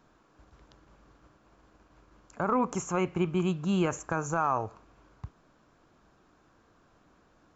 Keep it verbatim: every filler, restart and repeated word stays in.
руки свои прибереги я сказал